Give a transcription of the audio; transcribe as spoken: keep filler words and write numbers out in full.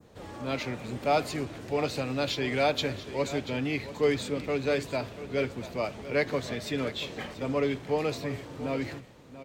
našu reprezentaciju, ponosan na naše igrače, osobito na njih koji su napravili zaista veliku stvar. Rekao sam i sinoć da moraju biti ponosni na ovih